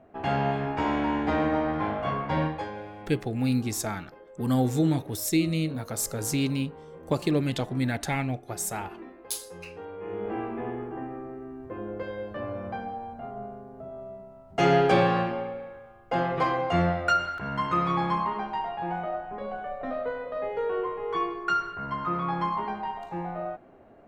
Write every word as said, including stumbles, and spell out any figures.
Pepo mwingi sana unaovuma kusini na kaskazini kwa kilomita kumi na tano kwa saa.